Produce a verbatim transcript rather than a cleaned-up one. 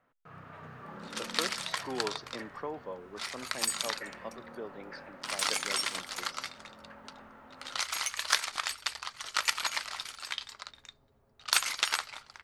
The first schools in Provo were sometimes held in public buildings and private residences.